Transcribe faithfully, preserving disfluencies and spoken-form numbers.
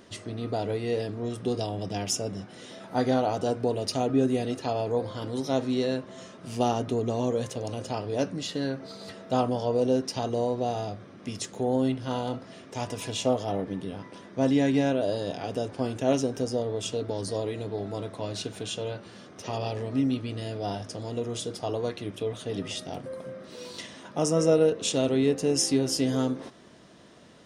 پیشبینی برای امروز دو دهم درصده. اگر عدد بالاتر بیاد یعنی تورم هنوز قویه و دلار احتمالاً تقویت میشه. در مقابل طلا و بیت کوین هم تحت فشار قرار میگیرن. ولی اگر عدد پایین‌تر از انتظار باشه، بازار اینو به عنوان کاهش فشار تورمی میبینه و احتمال رشد طلا و کریپتو رو خیلی بیشتر میکنه. از نظر شرایط سیاسی هم